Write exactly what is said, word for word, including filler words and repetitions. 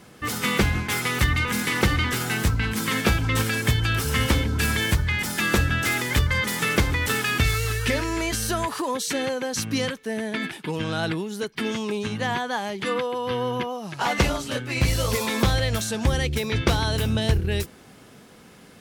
Se despierten con la luz de tu mirada. Yo a Dios le pido que mi madre no se muera y que mi padre me recuerde.